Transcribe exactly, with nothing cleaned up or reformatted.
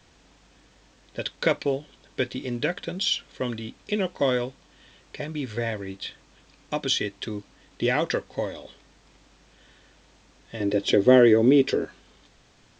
that couple, but the inductance from the inner coil can be varied opposite to the outer coil, and that's a variometer.